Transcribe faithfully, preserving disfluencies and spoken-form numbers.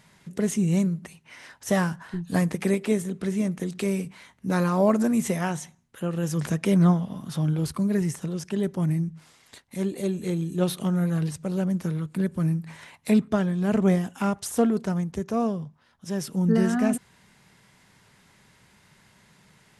el presidente. O sea, la gente cree que es el presidente el que da la orden y se hace, pero resulta que no, son los congresistas los que le ponen, el, el- el- los honorables parlamentarios los que le ponen el palo en la rueda a absolutamente todo. O sea, es un Claro. desgaste.